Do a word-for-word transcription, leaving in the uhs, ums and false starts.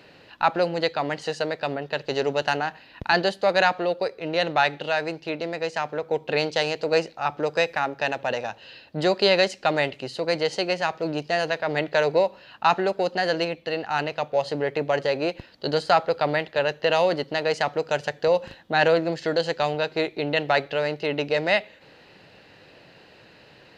आप लोग मुझे कमेंट सेक्शन में कमेंट करके जरूर बताना। एंड दोस्तों अगर आप लोगों को Indian bike driving three D में गाइस आप लोग को ट्रेन चाहिए तो गाइस आप लोग को एक काम करना पड़ेगा, जो कि है गाइस कमेंट की। सो गाइस जैसे गाइस आप लोग जितना ज़्यादा कमेंट करोगे आप लोग को उतना जल्दी ही ट्रेन आने का पॉसिबिलिटी बढ़ जाएगी। तो दोस्तों आप लोग कमेंट करते रहो जितना गाइस आप लोग कर सकते हो। मैं रोहित गेम स्टूडियो से कहूँगा कि Indian bike driving three D game में